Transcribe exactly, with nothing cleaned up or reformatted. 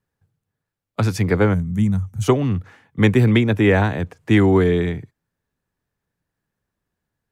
Og så tænker jeg, hvad mener personen? Men det, han mener, det er, at det er jo... Øh,